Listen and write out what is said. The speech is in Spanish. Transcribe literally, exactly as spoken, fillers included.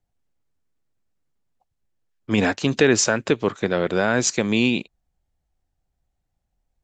Mira, qué interesante, porque la verdad es que a mí